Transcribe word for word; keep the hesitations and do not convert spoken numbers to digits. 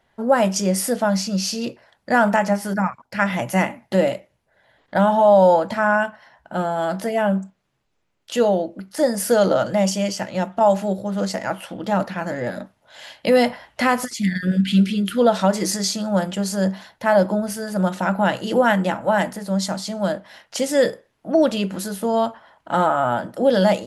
外界释放信息，让大家知道他还在，对，然后他呃这样就震慑了那些想要报复或者说想要除掉他的人，因为他之前频频出了好几次新闻，就是他的公司什么罚款一万两万这种小新闻，其实目的不是说呃为了那